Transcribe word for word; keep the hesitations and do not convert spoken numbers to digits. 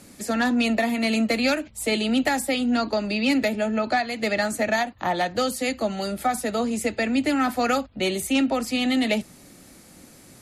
personas, mientras en el interior se limita a seis no convivientes. Los locales deberán cerrar a las doce como en fase dos y se permite un aforo del cien por ciento en el estado.